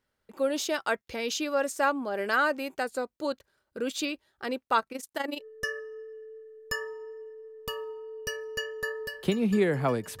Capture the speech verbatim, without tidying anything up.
एकुणशे अठ्ठ्यांयशीं वर्सा मरणाआदीं ताचो पूत ऋषी आनी Pakistani Can you hear how expressive